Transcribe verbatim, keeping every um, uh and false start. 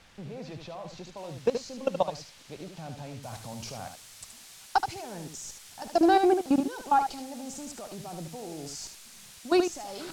Here's your chance. Just follow this simple advice to get your campaign back on track. Appearance. At the moment, you look like Ken Livingstone's got you by the balls. We say